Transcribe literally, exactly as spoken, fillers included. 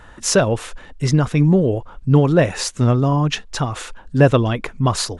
itself is nothing more nor less than a large, tough, leather-like muscle.